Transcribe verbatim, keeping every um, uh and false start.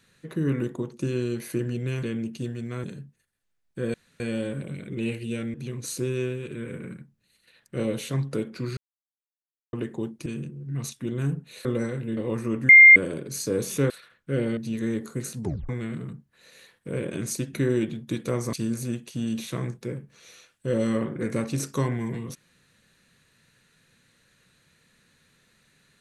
Que le côté féminin des Nicki Minaj, euh, euh, les Rihanna, Beyoncé euh, euh, chantent toujours les côtés masculins. Là, aujourd'hui, euh, c'est seul, euh, je dirais Chris Brown, euh, euh, ainsi que de, de temps en temps Jay-Z qui chante euh, les artistes comme